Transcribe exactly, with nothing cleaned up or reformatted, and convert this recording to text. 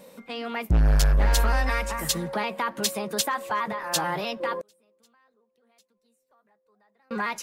Tenho mais fanática, cinquenta por cento safada, quarenta por cento maluco e o resto que sobra toda dramática.